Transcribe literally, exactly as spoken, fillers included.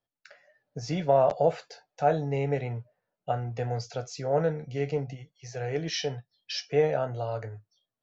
Sie war oft Teilnehmerin an Demonstrationen gegen die israelischen Sperranlagen.